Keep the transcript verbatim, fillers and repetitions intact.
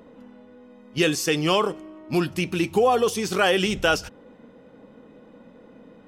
Y el Señor multiplicó a los israelitas